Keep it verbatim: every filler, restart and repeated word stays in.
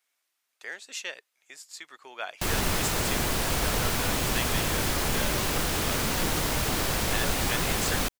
Darren's the shit. He's a super cool guy. He doesn't listen to the thing that you have. And, and in certain